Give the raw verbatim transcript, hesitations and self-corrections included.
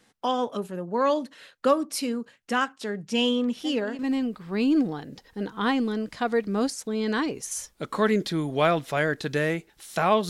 all over the world. Go to Doctor Dane here. And even in Greenland, an island covered mostly in ice. According to Wildfire Today, thousands